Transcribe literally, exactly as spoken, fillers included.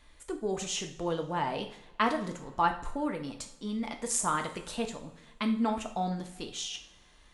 The water should boil away, add a little by pouring it in at the side of the kettle and not on the fish.